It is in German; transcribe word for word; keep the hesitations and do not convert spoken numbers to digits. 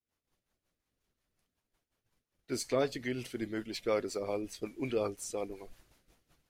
Das Gleiche gilt für die Möglichkeit des Erhalts von Unterhaltszahlungen.